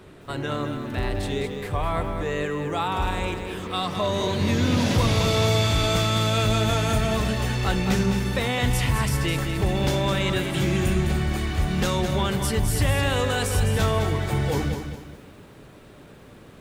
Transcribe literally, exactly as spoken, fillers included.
On a magic carpet ride, a whole new world, a new fantastic point of view. No one to tell us no.